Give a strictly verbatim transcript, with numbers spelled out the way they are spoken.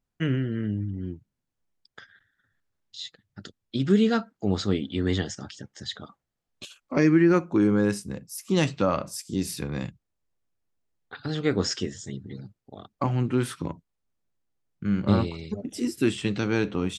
うんうんうんうん。確かに。あと、いぶりがっこもすごい有名じゃないですか、秋田って確か。あ、いぶりがっこ有名ですね。好きな人は好きですよね。私も結構好きですね、いぶりがっこは。あ、本当ですか。うん。あの、クリーええムチーズと一緒に食べると美味し